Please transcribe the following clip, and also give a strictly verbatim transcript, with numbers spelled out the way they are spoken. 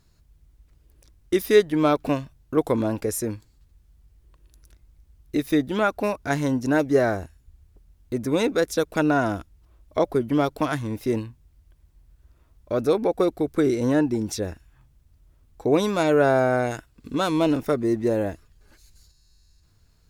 Ife dwumakɔ rekɔman kɛsɛm. Ife dwumakɔ ahengyinabea. Edzi w'enyi bɛkyerɛ kwan a ɔkɔ dwumakɔ ahemfie no. Ɔdze wo bɔkɔ ekopue enyanda nkyira. Kɔ w'enyim ara, mamma no mfa beebiara.